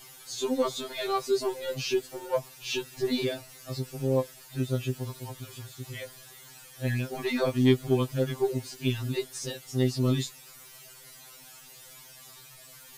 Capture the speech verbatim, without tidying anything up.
Så summeras säsongen tjugotvå tjugotre, alltså två tusen tjugotvå till två tusen tjugotre. Eh, och det gör vi ju på traditionsenligt sätt. Ni som har lyssnat